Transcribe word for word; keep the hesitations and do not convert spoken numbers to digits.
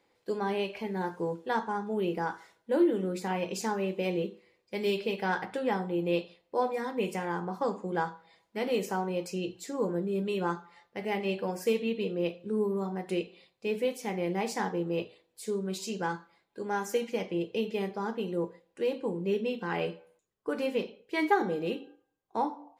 သူမရဲ့ခန္ဓာကိုယ်လှပမှုတွေကလုံးယူလို့ရှာတဲ့အရှာတွေပဲလေယနေ့ခေတ်ကအတူရောင်နေနဲ့ပေါ်များနေကြတာမဟုတ်ဘူးလားနက်နေဆောင်တဲ့အထိချူကိုမမြင်မိပါပကံနေကုန်ဆေးပြီးပြီမဲ့လူရောမတွေ့ဒေးဗစ်ချန်နယ်လိုက်ရှာပြီးမဲ့ချူမရှိပါသူမစိတ်ဖြက်ပြီးအိမ်ပြန်သွားပြီလို့တွေးပူနေမိပါတယ်ကိုဒေးဗစ်ပြန်ကြမယ်လေဩ